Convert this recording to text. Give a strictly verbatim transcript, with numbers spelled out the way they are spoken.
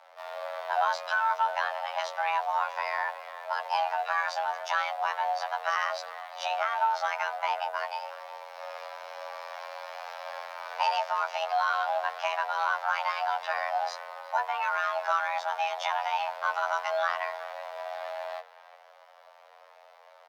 The most powerful gun in the history of warfare, but in comparison with giant weapons of the past, she handles like a baby bunny. eighty-four feet long, but capable of right-angle turns, whipping around corners with the agility of a hook and ladder.